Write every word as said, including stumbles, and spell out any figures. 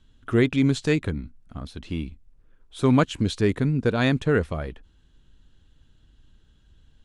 "Greatly mistaken," answered he, "so much mistaken that I am terrified."